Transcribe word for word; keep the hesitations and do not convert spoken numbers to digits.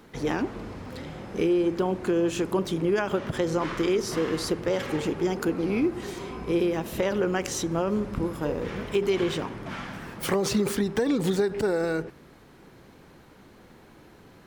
Rien. Et donc euh, je continue à représenter ce, ce père que j'ai bien connu et à faire le maximum pour euh, aider les gens. Francine Fritel, vous êtes... Euh